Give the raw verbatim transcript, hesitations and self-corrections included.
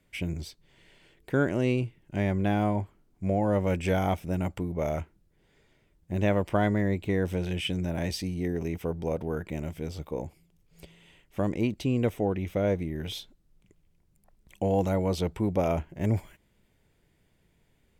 options. Currently, I am now more of a Joff than a Poobah, and have a primary care physician that I see yearly for blood work and a physical. From eighteen to forty-five years old, I was a Poobah, and